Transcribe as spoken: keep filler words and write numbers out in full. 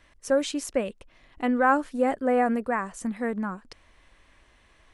So she spake, and Ralph yet lay on the grass and heard not.